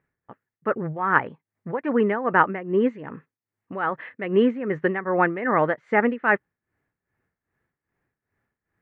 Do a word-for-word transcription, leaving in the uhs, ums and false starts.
But why? What do we know about magnesium? Well, magnesium is the number one mineral that seventy-five